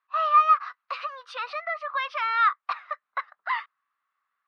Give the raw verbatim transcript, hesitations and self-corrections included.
哎呀呀，你全身都是灰尘啊！